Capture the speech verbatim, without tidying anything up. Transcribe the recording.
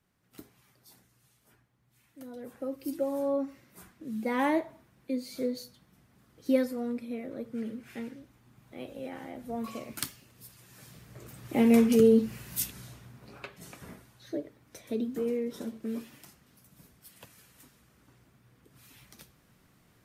Another Pokeball. That is just, he has long hair like me. And I, yeah, I have long hair. Energy. It's like a teddy bear or something.